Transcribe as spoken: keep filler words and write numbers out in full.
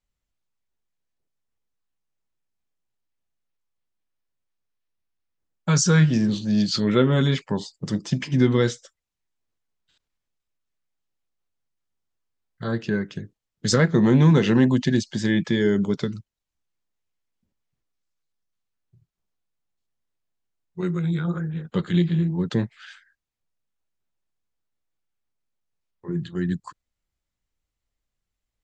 Ah, c'est vrai qu'ils ils sont jamais allés, je pense. Un truc typique de Brest. Ah, ok, ok. Mais c'est vrai que même nous, on n'a jamais goûté les spécialités euh, bretonnes. Oui, bah, il y a, il y a pas que les galets bretons. Oui, tu vois, du coup.